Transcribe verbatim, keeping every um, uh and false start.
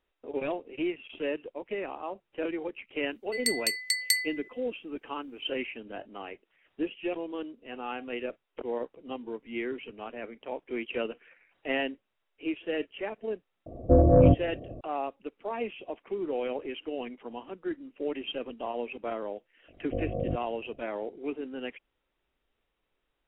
Well, he said, okay, I'll tell you what you can. Well, anyway, in the course of the conversation that night, this gentleman and I made up for a number of years of not having talked to each other, and he said, Chaplain, he said, uh, the price of crude oil is going from one hundred forty-seven dollars a barrel to fifty dollars a barrel within the next